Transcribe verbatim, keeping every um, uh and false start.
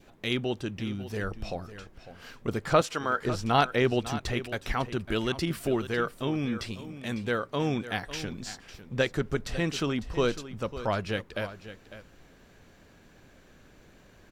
able to do able their to do part. Their part. Where the customer, the customer is not able is to not take able accountability, to take accountability for their for own their team own and their own and their actions, actions that could potentially, that could potentially put, put the project, the project at, at